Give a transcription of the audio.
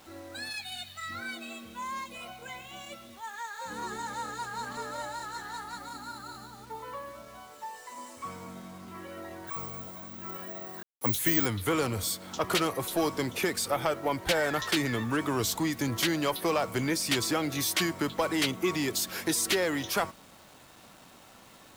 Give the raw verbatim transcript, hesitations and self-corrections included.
I'm feeling villainous. I couldn't afford them kicks. I had one pair and I cleaned them rigorous. Squeezed in Junior, I feel like Vinicius. Young G stupid, but they ain't idiots. It's scary, trap.